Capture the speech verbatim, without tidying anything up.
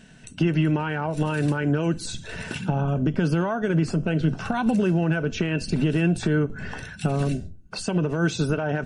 give you my outline, my notes, uh, because there are going to be some things we probably won't have a chance to get into. Um, some of the verses that I have